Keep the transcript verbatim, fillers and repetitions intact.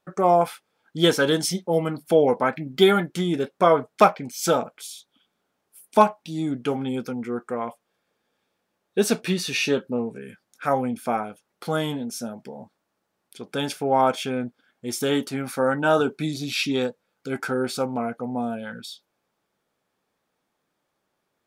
off. Yes, I didn't see Omen four, but I can guarantee you that probably fucking sucks. Fuck you, Dominic Ethan Jerkoff. It's a piece of shit movie. Halloween five. Plain and simple. So thanks for watching. And stay tuned for another piece of shit, The Curse of Michael Myers.